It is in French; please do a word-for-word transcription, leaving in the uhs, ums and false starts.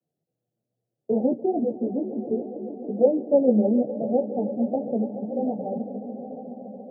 Au retour de ses équipiers, John Solomon reste en contact avec ses camarades.